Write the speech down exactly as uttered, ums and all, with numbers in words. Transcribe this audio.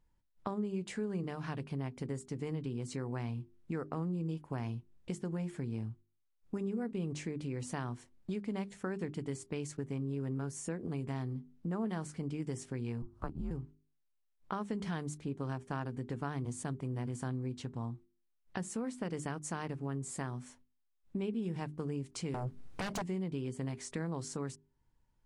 Only you truly know how to connect to this divinity is your way, your own unique way, is the way for you. When you are being true to yourself, you connect further to this space within you, and most certainly then, no one else can do this for you but you. Oftentimes people have thought of the divine as something that is unreachable. A source that is outside of oneself. Maybe you have believed too, that divinity is an external source.